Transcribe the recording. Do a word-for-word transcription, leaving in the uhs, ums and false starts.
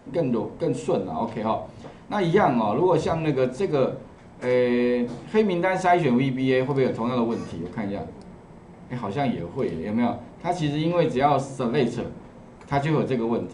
更柔更顺了 ，OK 哈。那一样哦，如果像那个这个呃黑名单筛选 V B A 会不会有同样的问题？我看一下，哎，好像也会，有没有？它其实因为只要 select， 它就有这个问题。